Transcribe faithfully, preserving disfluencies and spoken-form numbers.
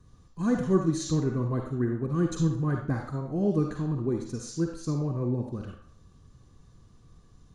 I'd hardly started on my career when I turned my back on all the common ways to slip someone a love letter.